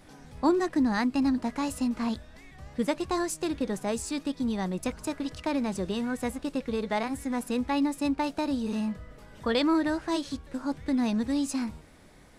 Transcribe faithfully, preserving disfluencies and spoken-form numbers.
音楽のアンテナも高い先輩。ふざけ倒してるけど最終的にはめちゃくちゃクリティカルな助言を授けてくれるバランスは先輩の先輩たるゆえん。これもローファイヒップホップの エムブイ じゃん。